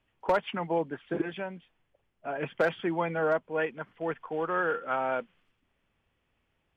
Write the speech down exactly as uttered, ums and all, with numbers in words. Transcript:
questionable decisions, uh, especially when they're up late in the fourth quarter. Uh,